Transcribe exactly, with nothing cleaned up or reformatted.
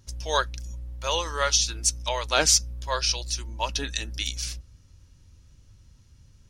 pork, Belarusians are less partial to mutton and beef.